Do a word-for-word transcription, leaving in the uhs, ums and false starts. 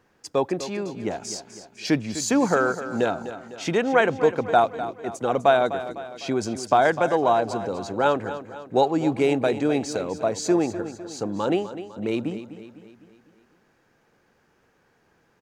Spoken to you? Yes. Should you sue her? No. She didn't write a book about you. It's not a biography. She was inspired by the lives of those around her. What will you gain by doing so, by suing her? Some money? Maybe?